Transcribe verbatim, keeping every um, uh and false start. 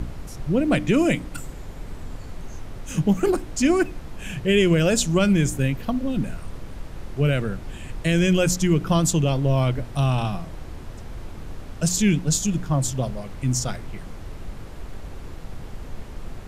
What am I doing? What am I doing? Anyway, let's run this thing. Come on now. Whatever. And then let's do a console.log. Uh, let's do let's do the console.log inside here.